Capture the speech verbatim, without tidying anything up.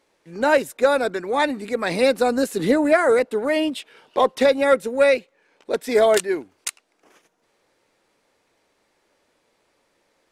Nice gun. I've been wanting to get my hands on this, and here we are at the range, about ten yards away. Let's see how I do.